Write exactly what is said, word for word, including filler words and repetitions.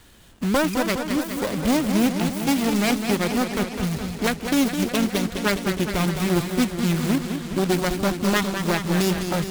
Bonjour à tous, bienvenue à ces journal sur Radio Campus. La crise du M vingt-trois s'est étendue au sud Kivu, où des affrontements armés ont